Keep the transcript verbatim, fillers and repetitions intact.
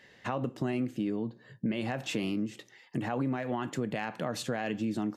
how the playing field may have changed, and how we might want to adapt our strategies on